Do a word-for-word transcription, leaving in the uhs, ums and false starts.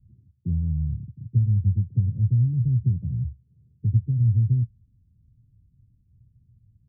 Ja, ja kerran se sitten, se on myös ollut suutarina. Ja sitten kerran sen suut...